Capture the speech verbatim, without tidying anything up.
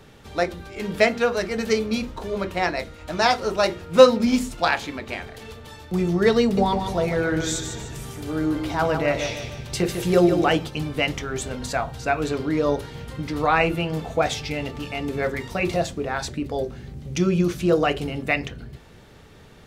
like inventive, like it is a neat, cool mechanic, and that is like the least splashy mechanic. We really want players through Kaladesh to feel like inventors themselves. That was a real driving question at the end of every playtest. We'd ask people, do you feel like an inventor?